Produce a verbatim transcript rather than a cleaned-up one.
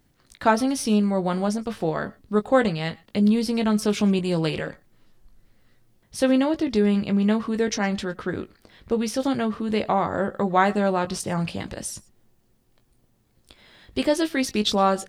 causing a scene where one wasn't before, recording it, and using it on social media later. So we know what they're doing and we know who they're trying to recruit, but we still don't know who they are or why they're allowed to stay on campus. Because of free speech laws,